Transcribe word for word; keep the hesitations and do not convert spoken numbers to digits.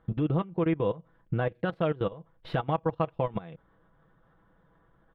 উদ্বোধন কৰিব নাট্যাচাৰ্য শ্যামাপ্ৰসাদ শৰ্মাই।